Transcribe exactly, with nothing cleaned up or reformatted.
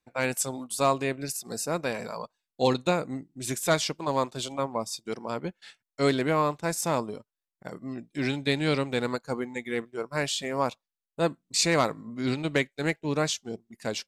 İnternetten ucuza al diyebilirsin mesela da yani ama. Orada m- müziksel shop'un avantajından bahsediyorum abi. Öyle bir avantaj sağlıyor. Yani m- ürünü deniyorum, deneme kabinine girebiliyorum. Her şey var. Da bir şey var. Ürünü beklemekle uğraşmıyorum birkaç gün.